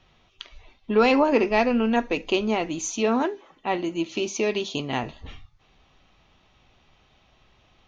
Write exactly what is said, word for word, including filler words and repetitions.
Luego agregaron una pequeña adición al edificio original.